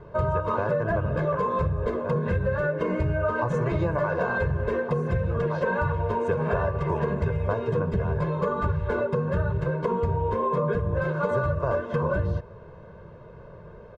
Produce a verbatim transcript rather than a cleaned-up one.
زفات المملكة حصريا على زفاتكم زفات المملكة. زفاتكم